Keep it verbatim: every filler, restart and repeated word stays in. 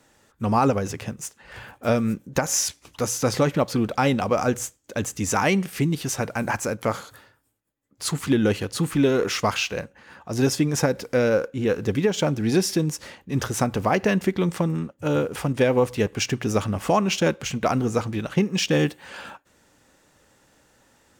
normalerweise kennst. Ähm, das, das, das leuchtet mir absolut ein, aber als, als Design finde ich es halt, hat es einfach zu viele Löcher, zu viele Schwachstellen. Also deswegen ist halt äh, hier der Widerstand, die Resistance, eine interessante Weiterentwicklung von, äh, von Werwolf, die halt bestimmte Sachen nach vorne stellt, bestimmte andere Sachen wieder nach hinten stellt.